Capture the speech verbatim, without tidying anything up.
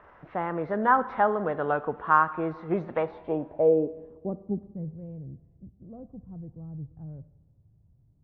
families, and they'll tell them where the local park is, who's the best G P, what books they've read. And local public libraries are